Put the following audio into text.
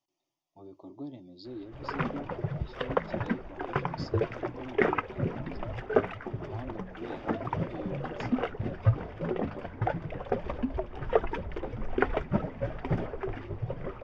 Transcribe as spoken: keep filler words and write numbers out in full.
Mu bikorwa remezo yavuze ko ashyigikiye gukomeza gusenya kuko ngo bidindiza amahanga kubera ibyo yubatse